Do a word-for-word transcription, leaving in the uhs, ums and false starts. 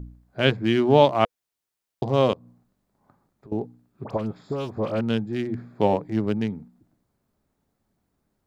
As we walk, I told her to conserve her energy for evening.